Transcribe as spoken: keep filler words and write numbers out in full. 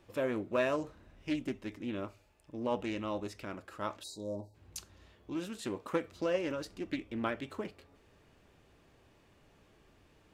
very well. He did the, you know, lobby and all this kind of crap, so we'll just do a quick play, you know, it's, it'll be, it might be quick.